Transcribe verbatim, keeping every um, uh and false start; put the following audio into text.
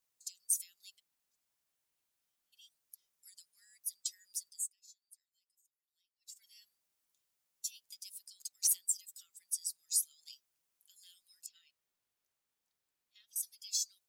Students' family meeting, where the words and terms and discussions are like a foreign language for them. Take the difficult or sensitive conferences more slowly. Allow more time. Have some additional